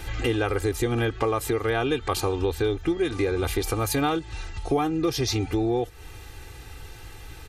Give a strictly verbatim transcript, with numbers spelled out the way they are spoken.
en la recepción en el Palacio Real el pasado doce de octubre, el día de la fiesta nacional, cuando se situó